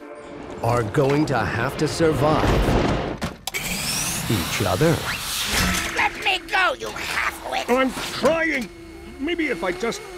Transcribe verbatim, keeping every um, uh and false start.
are going to have to survive each other. Let me go, you half-wit! I'm trying! Maybe if I just